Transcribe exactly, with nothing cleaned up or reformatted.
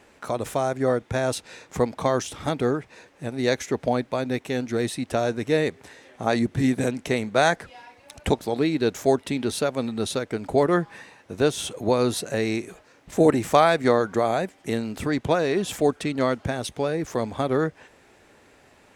Caught a five-yard pass from Karst Hunter, and the extra point by Nick Andrasey tied the game. I U P then came back, took the lead at fourteen to seven in the second quarter. This was a forty-five-yard drive in three plays, fourteen-yard pass play from Hunter,